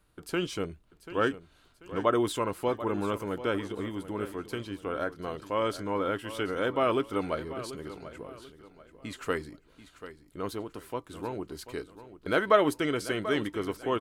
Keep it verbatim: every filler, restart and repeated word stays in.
attention, attention. right? Right. Nobody was trying to fuck Nobody with him or nothing like that. He's, he was doing it for attention. He started acting out in class and all that extra shit. And everybody looked at him like, yo, this nigga's on drugs. He's crazy. He's crazy. You know what I'm saying? What the fuck is wrong with this kid? And everybody was thinking the same thing because, of course,